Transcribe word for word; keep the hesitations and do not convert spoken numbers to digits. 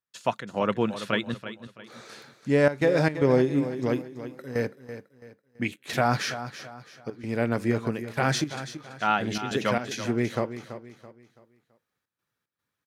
It's fucking horrible and it's frightening. Yeah, I get the thing about like, like, like uh, we crash, like when you're in a vehicle and it crashes, ah, and as soon as it crashes, you wake up.